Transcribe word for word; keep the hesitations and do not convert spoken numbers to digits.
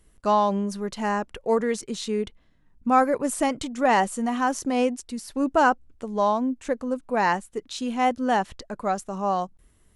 Gongs were tapped, orders issued. Margaret was sent to dress, and the housemaids to swoop up the long trickle of grass that she had left across the hall.